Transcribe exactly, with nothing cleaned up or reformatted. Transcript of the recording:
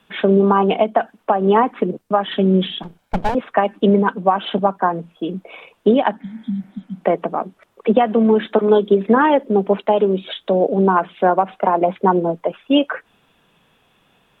Ваше внимание, это понять ваша ниша, искать именно ваши вакансии и от этого. Я думаю, что многие знают, но повторюсь, что у нас в Австралии основной это сик,